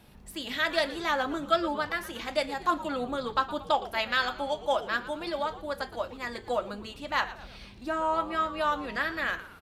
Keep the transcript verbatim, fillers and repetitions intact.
สี่ห้าเดือนที่แล้วแล้วมึงก็รู้มาตั้งสี่ห้าเดือนที่แล้วตอนกูรู้มึงรู้ปะกูตกใจมากแล้วกูก็โกรธมากกูไม่รู้ว่ากูจะโกรธพี่นันหรือโกรธมึงดีที่แบบยอมยอมยอมอยู่นั่นอะ